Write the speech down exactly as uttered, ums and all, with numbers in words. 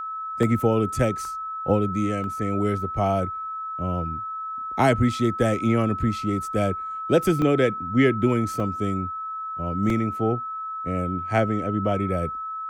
Thank you for all the texts, all the D Ms saying, where's the pod? Um, I appreciate that. Eon appreciates that. Lets us know that we are doing something uh, meaningful, and having everybody that